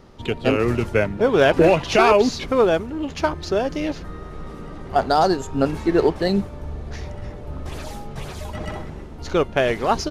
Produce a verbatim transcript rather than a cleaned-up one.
Get a hold of them. Who are them? Watch out! Who are them little chaps there, Dave? Uh, nah, they're just nunky little thing. He's got a pair of glasses.